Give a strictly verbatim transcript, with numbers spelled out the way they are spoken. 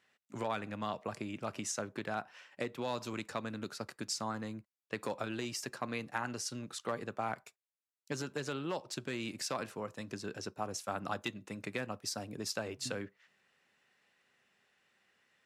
riling them up like he like he's so good at. Edouard's already come in and looks like a good signing. They've got Olise to come in. Anderson looks great at the back. There's a, there's a lot to be excited for, I think, as a, as a Palace fan. I didn't think, again, I'd be saying at this stage. So